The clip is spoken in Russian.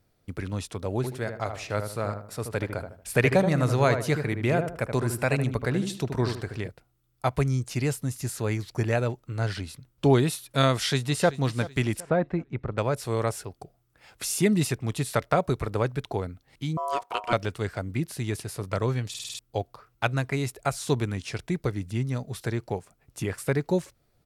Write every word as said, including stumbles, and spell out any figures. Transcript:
Не приносит удовольствия общаться со стариками. Стариками я называю тех ребят, которые стары не по количеству прожитых лет, а по неинтересности своих взглядов на жизнь. То есть э, в шестьдесят можно пилить сайты и продавать свою рассылку. В семьдесят мутить стартапы и продавать биткоин. И нет для твоих амбиций, если со здоровьем ок. Однако есть особенные черты поведения у стариков. Тех стариков,